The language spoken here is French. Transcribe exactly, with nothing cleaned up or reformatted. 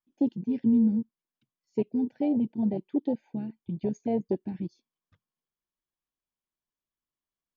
Vitic-d'Irminon, ces contrées dépendaient toutefois du diocèse de Paris.